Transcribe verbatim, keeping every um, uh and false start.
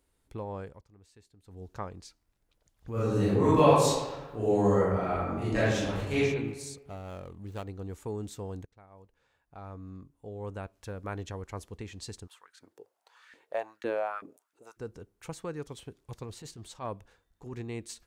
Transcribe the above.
deploy autonomous systems of all kinds, whether they're robots or um, intelligent applications uh, residing on your phones or in the cloud, um, or that uh, manage our transportation systems, for example. And uh, the, the, the Trustworthy Autonomous, Autonomous Systems Hub coordinates